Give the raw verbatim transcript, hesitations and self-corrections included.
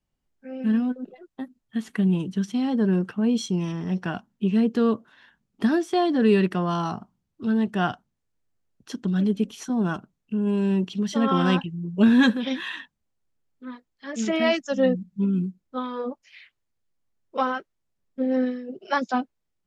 なるほどね。確かに、女性アイドル可愛いしね。なんか、意外と、男性アイドルよりかは、まあなんか、ちょっと真似できそうな、うーん、気もしなくもないあけど。ー、まあ、男でも性アイドル確かに、うん。のは、うーん、なんか、